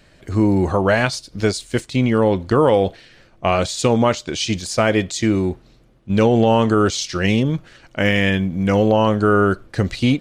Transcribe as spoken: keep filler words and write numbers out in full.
who harassed this fifteen-year-old girl uh, so much that she decided to no longer stream and no longer compete